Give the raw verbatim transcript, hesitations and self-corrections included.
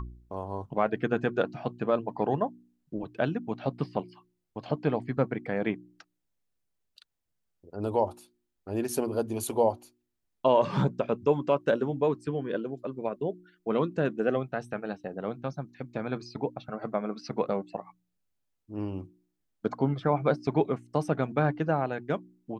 أها. وبعد كده تبدأ تحط بقى المكرونة، وتقلب وتحط الصلصة، وتحط لو في بابريكا يا ريت. أنا جوعت، أنا لسه متغدي بس جوعت. اه تحطهم وتقعد تقلبهم بقى، وتسيبهم يقلبوا في قلب بعضهم. ولو انت ده, ده لو انت عايز تعملها ساده، لو انت مثلا بتحب تعملها بالسجق، عشان انا بحب اعملها بالسجق قوي بصراحه. امم. بتكون مشوح بقى السجق في طاسه جنبها كده على الجنب،